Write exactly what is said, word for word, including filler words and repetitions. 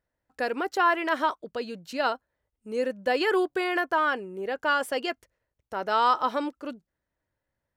कर्मचारिणः उपयुज्य निर्दयरूपेण तान् निरकासयत् तदा अहं क्रुद्धः।